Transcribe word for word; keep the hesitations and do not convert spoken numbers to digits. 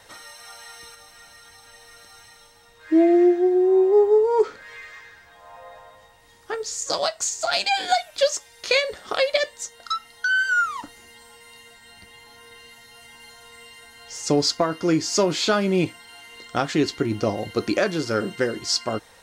Ooh. I'm so excited, I just can't hide it. So sparkly, so shiny. Actually, it's pretty dull, but the edges are very sparkly.